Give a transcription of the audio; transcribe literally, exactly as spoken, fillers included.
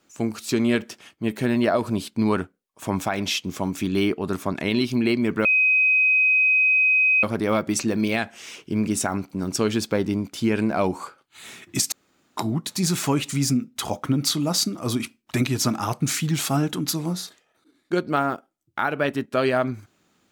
funktioniert. Wir können ja auch nicht nur vom Feinsten, vom Filet oder von Ähnlichem leben. Wir brauchen ja auch ein bisschen mehr im Gesamten. Und so ist es bei den Tieren auch. Ist gut, diese Feuchtwiesen trocknen zu lassen? Also ich denke jetzt an Artenvielfalt und sowas. Gut, man arbeitet da ja